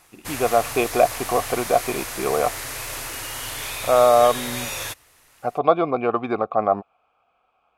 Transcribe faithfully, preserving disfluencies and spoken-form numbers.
igazán szép lexikonszerű definíciója. Um, hát ha nagyon-nagyon röviden akarnám